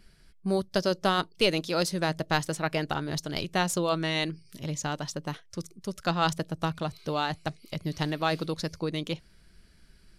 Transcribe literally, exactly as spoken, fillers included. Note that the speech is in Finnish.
Mutta tota, tietenkin olisi hyvä, että päästäisiin rakentamaan myös tuonne Itä-Suomeen, eli saataisiin tätä tut- tutkahaastetta taklattua, että, että nythän ne vaikutukset kuitenkin